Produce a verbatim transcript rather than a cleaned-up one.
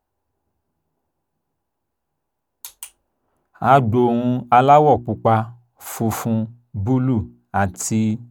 Àgbò ohun aláwọ̀ pupa, funfun, búlúù àti